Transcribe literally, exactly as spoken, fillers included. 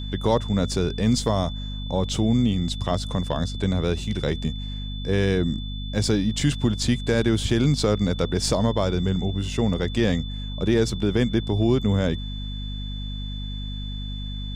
Det er godt, hun har taget ansvar, og tonen i hendes pressekonferencer, den har været helt rigtig. Øh, altså i tysk politik, der er det jo sjældent sådan, at der bliver samarbejdet mellem opposition og regering, og det er altså blevet vendt lidt på hovedet nu her.